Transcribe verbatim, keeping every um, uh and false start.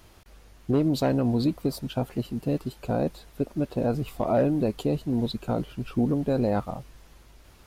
Neben seiner musikwissenschaftlichen Tätigkeit widmete er sich vor allem der kirchenmusikalischen Schulung der Lehrer.